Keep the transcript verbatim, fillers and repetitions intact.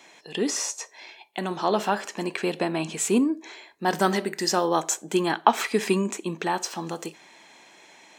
rust. En om half acht ben ik weer bij mijn gezin. Maar dan heb ik dus al wat dingen afgevinkt in plaats van dat ik